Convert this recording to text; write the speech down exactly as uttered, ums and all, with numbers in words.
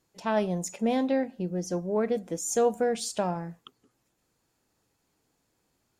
Battalion's commander, he was awarded the Silver Star.